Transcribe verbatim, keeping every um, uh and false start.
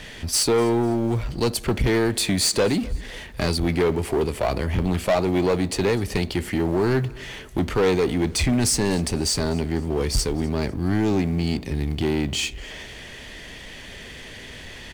So let's prepare to study as we go before the Father. Heavenly Father, we love you today. We thank you for your word. We pray that you would tune us in to the sound of your voice so we might really meet and engage